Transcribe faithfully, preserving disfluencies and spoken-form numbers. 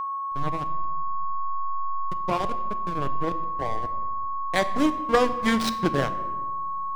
Father was in a great fall, and we grow used to them.